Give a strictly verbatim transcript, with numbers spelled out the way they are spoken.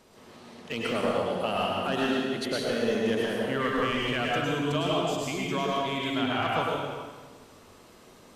Incredible. Uh, I didn't expect anything different. European captain Luke Donald's team dropped eight and a half of